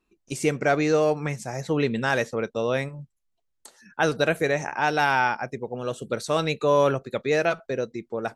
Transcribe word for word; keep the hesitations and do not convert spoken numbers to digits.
y siempre ha habido mensajes subliminales, sobre todo en... Ah, tú te refieres a la, a tipo como los supersónicos, los picapiedra, pero tipo las